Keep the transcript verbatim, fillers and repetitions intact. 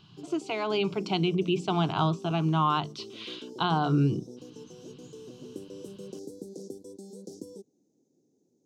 necessarily am pretending to be someone else that I'm not. Um,